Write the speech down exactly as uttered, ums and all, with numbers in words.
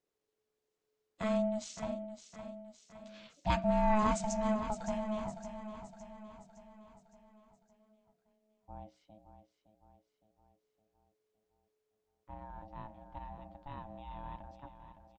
Black Mirror hace su nuevo podcast.